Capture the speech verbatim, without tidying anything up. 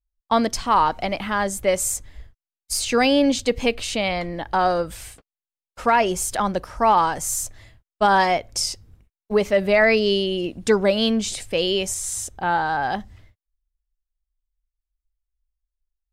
on the top, and it has this strange depiction of Christ on the cross, but with a very deranged face. Uh,